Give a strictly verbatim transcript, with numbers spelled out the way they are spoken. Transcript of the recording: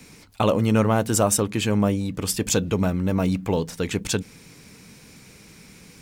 ale oni normálně ty zásilky, že jo, mají prostě před domem, nemají plot, takže před